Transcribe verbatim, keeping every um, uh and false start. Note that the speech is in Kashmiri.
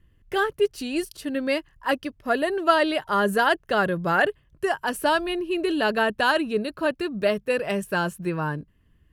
کانٛہہ تہ چیز چھنہٕ مےٚ اکہ پھۄلن والہِ آزاد کارٕبار تہٕ اسامین ہٕنٛد لگاتار ینہٕ کھۄتہٕ بہتر احساس دوان۔